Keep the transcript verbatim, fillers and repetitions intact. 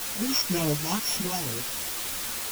We smell a lot smaller.